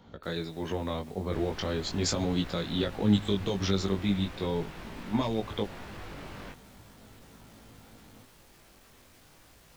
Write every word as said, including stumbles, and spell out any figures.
jaka jest włożona w Overwatcha, jest niesamowita i jak oni to dobrze zrobili, to mało kto